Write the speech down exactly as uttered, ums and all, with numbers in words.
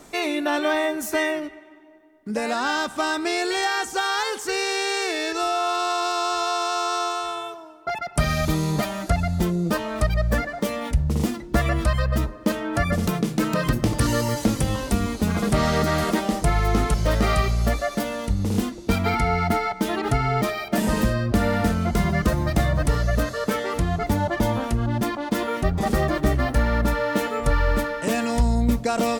Sinaloense de la familia Salcido. En un carro